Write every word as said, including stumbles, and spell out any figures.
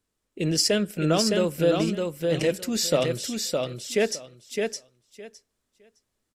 in the San Fernando Valley and have two sons, Chet, Chet, Chet,